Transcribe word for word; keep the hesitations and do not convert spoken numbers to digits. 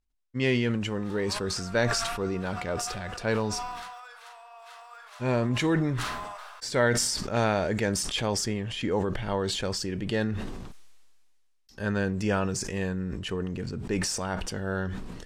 Mia Yim and Jordynne Grace versus Vexed for the Knockouts tag titles. Um, Jordan starts uh, against Chelsea. She overpowers Chelsea to begin. And then Deonna's in. Jordan gives a big slap to her.